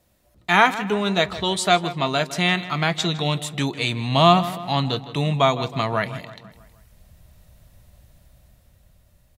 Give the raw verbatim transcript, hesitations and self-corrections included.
After doing that close side with my left hand, I'm actually going to do a muff on the tumba with my right hand.